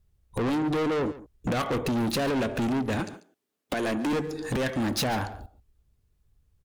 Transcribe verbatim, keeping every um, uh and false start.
Owiny dolo dok otiyo calo lapilida pa ladit Riek Machar.